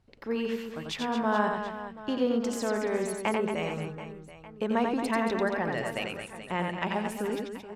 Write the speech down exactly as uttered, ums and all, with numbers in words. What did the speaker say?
grief or trauma, eating disorders, anything, it might be time to work on those things, and I have a solution.